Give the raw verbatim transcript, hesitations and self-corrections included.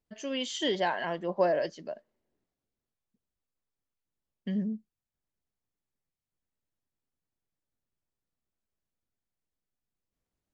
注意试一下，然后就会了，基本。嗯，